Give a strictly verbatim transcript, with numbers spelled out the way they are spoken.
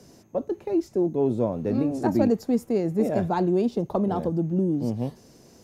But the case still goes on. There mm, needs to that's be... That's where the twist is, this yeah. evaluation coming yeah. out of the blues. Mm-hmm.